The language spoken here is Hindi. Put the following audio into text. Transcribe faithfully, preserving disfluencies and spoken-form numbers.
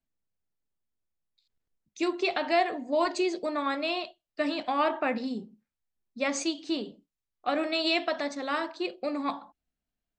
क्योंकि अगर वो चीज उन्होंने कहीं और पढ़ी या सीखी और उन्हें ये पता चला कि उन्हों